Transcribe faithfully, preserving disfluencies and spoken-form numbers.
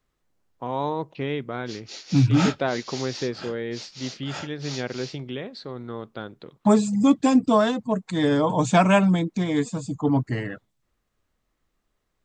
Ok, vale. ¿Y qué Ujú. tal? ¿Cómo es eso? ¿Es difícil enseñarles inglés o no tanto? Pues no tanto, ¿eh? Porque, o sea, realmente es así como que